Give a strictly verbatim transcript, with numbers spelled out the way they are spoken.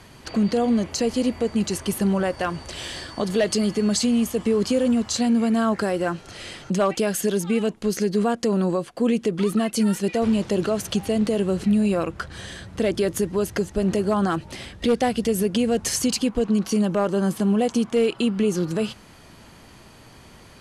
Контрол на четири пътнически самолета. Отвлечените машини са пилотирани от членове на Ал-Кайда. Два от тях се разбиват последователно в кулите близнаци на Световния търговски център в Ню Йорк. Третият се блъска в Пентагона. При атаките загиват всички пътници на борда на самолетите и близо две хиляди